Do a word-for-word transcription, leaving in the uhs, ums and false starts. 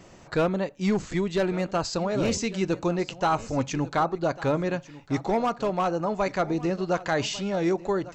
câmera e o fio de alimentação elétrica. E em seguida conectar a fonte no cabo da câmera, e como a tomada não vai caber dentro da caixinha, eu cortei